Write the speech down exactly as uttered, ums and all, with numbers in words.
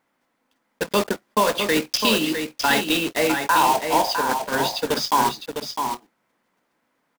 The book of poetry, T by D A L, also refers to the song.